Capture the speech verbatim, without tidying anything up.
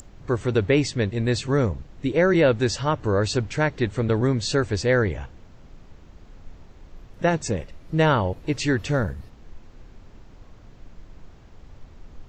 for the basement in this room. The area of this hopper are subtracted from the room's surface area. That's it. Now, it's your turn.